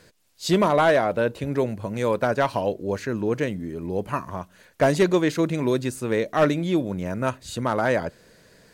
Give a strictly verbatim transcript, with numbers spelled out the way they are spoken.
喜马拉雅的听众朋友大家好，我是罗振宇罗胖哈，感谢各位收听逻辑思维。二零一五年呢，喜马拉雅